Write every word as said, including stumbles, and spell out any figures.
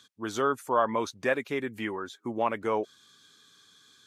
reserved for our most dedicated viewers who want to go